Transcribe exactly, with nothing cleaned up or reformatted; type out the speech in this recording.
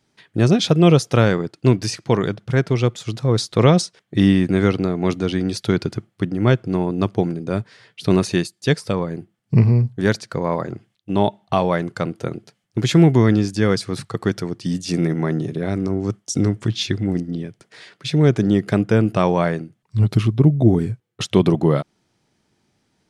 Меня, знаешь, одно расстраивает. Ну, до сих пор это, про это уже обсуждалось сто раз, и, наверное, может, даже и не стоит это поднимать, но напомню, да, что у нас есть текст-align, угу. vertical-align, но align-контент. Ну, почему было не сделать вот в какой-то вот единой манере, а? Ну, вот, ну, почему нет? Почему это не контент-align? Ну, это же другое. Что другое?